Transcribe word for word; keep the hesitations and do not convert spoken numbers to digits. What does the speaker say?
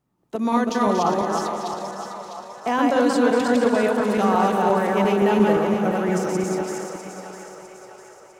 the marginalized, and those who have turned away from God for any number of reasons.